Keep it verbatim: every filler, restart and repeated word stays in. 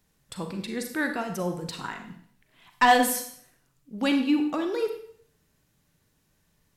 talking to your spirit guides all the time. As when you only